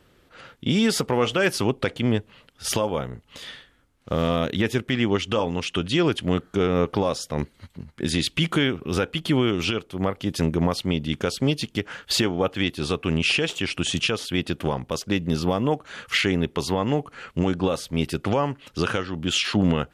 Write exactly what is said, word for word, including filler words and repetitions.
И сопровождается вот такими словами. Я терпеливо ждал, ну что делать, мой класс там здесь пикаю, запикиваю, жертвы маркетинга, масс-медиа и косметики, все в ответе за то несчастье, что сейчас светит вам. Последний звонок, в шейный позвонок, мой глаз метит вам, захожу без шума